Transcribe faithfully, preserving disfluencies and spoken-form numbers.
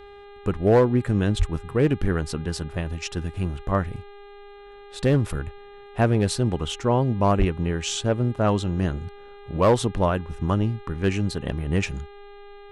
but war recommenced with great appearance of disadvantage to the king's party. Stamford, having assembled a strong body of near seven thousand men, well supplied with money, provisions, and ammunition,